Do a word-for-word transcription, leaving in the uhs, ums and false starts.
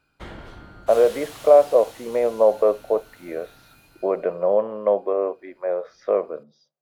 Under this class of female noble courtiers were the known noble female servants.